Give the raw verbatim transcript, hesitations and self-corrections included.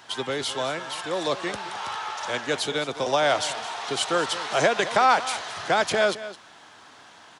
The baseline, still looking, and gets it in at the last to Sturtz. Ahead to Koch. Koch has